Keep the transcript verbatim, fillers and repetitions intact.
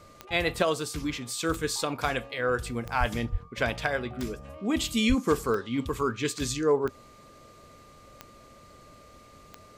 And it tells us that we should surface some kind of error to an admin, which I entirely agree with. Which do you prefer? Do you prefer just a zero